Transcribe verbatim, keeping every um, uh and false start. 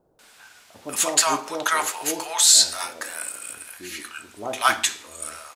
a photograph, of course, and uh, if you would like to uh,